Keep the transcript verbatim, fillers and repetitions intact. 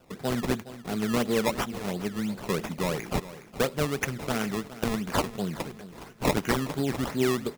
disappointed, and they never ever alcohol within thirty days. But they were confounded and disappointed. The drink causes word that